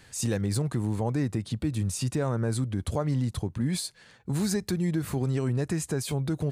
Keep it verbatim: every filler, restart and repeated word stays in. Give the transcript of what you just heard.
Si la maison que vous vendez est équipée d'une citerne à mazout de trois mille litres ou plus, vous êtes tenu de fournir une attestation de